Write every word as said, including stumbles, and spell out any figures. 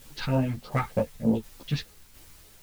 time traffic, and we'll just